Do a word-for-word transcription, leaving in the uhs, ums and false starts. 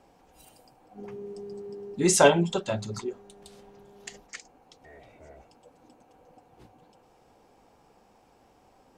Devi stare molto attento, zio.